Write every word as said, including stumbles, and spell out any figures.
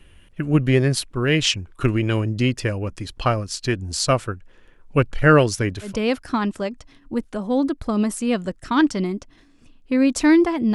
It would be an inspiration could we know in detail what these pilots did and suffered, what perils they defied. A day of conflict, with the whole diplomacy of the continent, he returned at